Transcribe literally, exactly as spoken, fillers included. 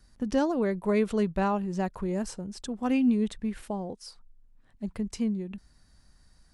The Delaware gravely bowed his acquiescence to what he knew to be false, and continued,